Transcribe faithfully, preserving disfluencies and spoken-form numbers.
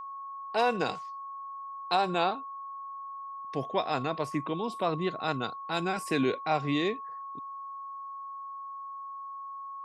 Anna. Anna. Pourquoi Anna? Parce qu'il commence par dire Anna. Anna, c'est le arrière